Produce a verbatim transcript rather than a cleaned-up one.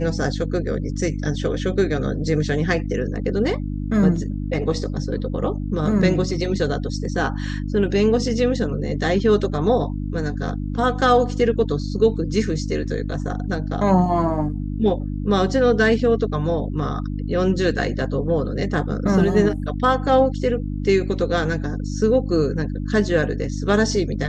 のさ、職業について、あの職業の事務所に入ってるんだけどね。まあ、弁護士とかそういうところ。まあ、弁護士事務所だとしてさ、その弁護士事務所のね、代表とかも、まあなんか、パーカーを着てることをすごく自負してるというかさ、なんか、もう、まあ、うちの代表とかも、まあ、よんじゅう代だと思うのね、多分。それでなんか、パーカーを着てるっていうことが、なんか、すごく、なんか、カジュアルで素晴らしいみたいな。